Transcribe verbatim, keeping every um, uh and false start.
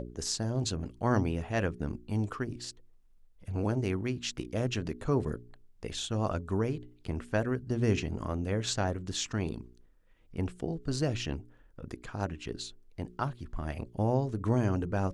the sounds of an army ahead of them increased, and when they reached the edge of the covert, they saw a great Confederate division on their side of the stream, in full possession of the cottages and occupying all the ground about